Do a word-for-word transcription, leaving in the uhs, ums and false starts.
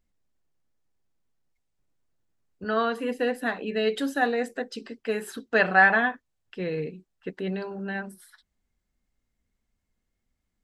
No, sí es esa. Y de hecho sale esta chica que es súper rara, que, que tiene unas...